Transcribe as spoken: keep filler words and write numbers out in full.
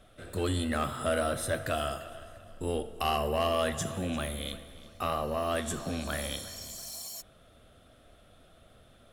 कोई ना हरा सका, वो आवाज हूँ मैं, आवाज हूँ मैं।